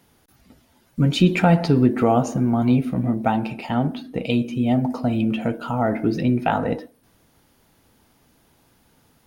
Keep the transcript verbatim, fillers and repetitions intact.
When she tried to withdraw some money from her bank account, the A T M claimed her card was invalid.